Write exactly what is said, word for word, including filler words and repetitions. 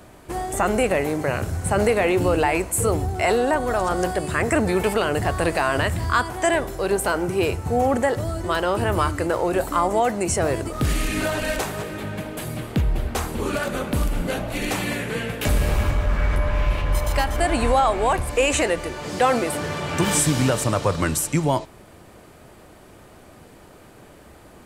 സന്ധ്യ കഴിയുമ്പോഴാണ് സന്ധ്യ കഴിയുമ്പോൾ ലൈറ്റ്സും എല്ലാം കൂടെ വന്നിട്ട് ഭയങ്കര ബ്യൂട്ടിഫുൾ ആണ് ഖത്തർ കാണാൻ. അത്തരം ഒരു സന്ധ്യയെ കൂടുതൽ മനോഹരമാക്കുന്ന ഒരു അവാർഡ് നിശ വരുന്നു. ഖത്തർ യുവ അവാർഡ്സ് ഏഷ്യാനെറ്റിൽ. Don't miss it. Thulasi Vilasan apartments യുവ